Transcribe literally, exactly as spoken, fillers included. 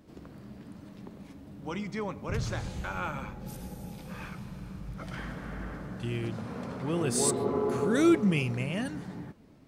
What are you doing? What is that? Ah. Dude, Willis screwed me, man.